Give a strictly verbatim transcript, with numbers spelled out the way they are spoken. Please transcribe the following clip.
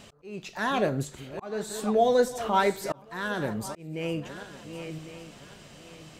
H atoms are the smallest types of atoms in nature.